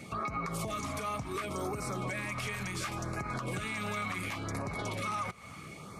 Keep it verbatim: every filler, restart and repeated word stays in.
Fucked up liver with some bad kidneys. Lean with me. Pop.